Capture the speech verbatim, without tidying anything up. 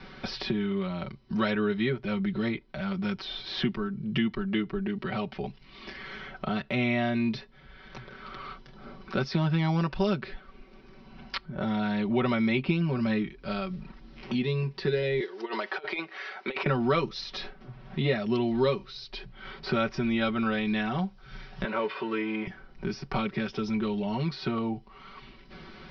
to uh, write a review. That would be great. Uh, that's super duper duper duper helpful. Uh, and that's the only thing I want to plug. Uh, what am I making? What am I uh, eating today? Or what am I cooking? I'm making a roast. Yeah, a little roast. So that's in the oven right now. And hopefully this podcast doesn't go long. So